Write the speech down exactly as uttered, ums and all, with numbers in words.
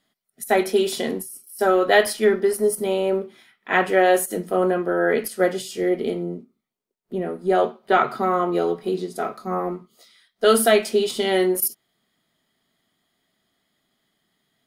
citations. So that's your business name, address, and phone number. It's registered in, you know, Yelp dot com, Yellow Pages dot com. Those citations